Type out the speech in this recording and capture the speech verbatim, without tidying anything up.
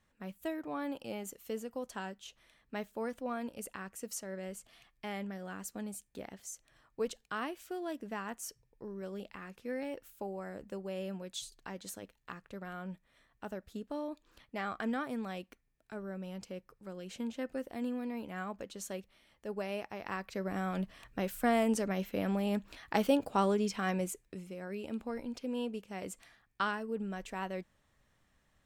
My third one is physical touch. My fourth one is acts of service. And my last one is gifts, which I feel like that's really accurate for the way in which I just like act around other people. Now, I'm not in like a romantic relationship with anyone right now, but just like the way I act around my friends or my family, I think quality time is very important to me because I would much rather